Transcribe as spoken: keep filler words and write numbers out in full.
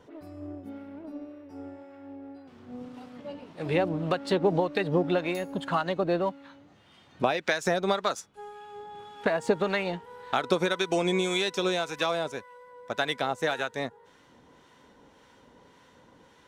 भैया बच्चे को बहुत तेज भूख लगी है, कुछ खाने को दे दो। भाई पैसे हैं तुम्हारे पास? पैसे तो नहीं है। अरे तो फिर अभी बोनी नहीं हुई है, चलो यहाँ से जाओ, यहाँ से पता नहीं कहाँ से आ जाते हैं।